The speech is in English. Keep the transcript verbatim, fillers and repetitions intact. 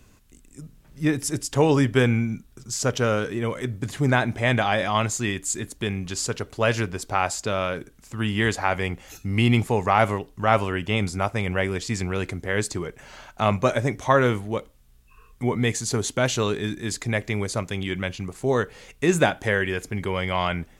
It's it's totally been such a, you know, it, between that and Panda, I honestly, it's it's been just such a pleasure this past uh, three years having meaningful rival, rivalry games. Nothing in regular season really compares to it. Um, but I think part of what what makes it so special is, is connecting with something you had mentioned before, is that parity that's been going on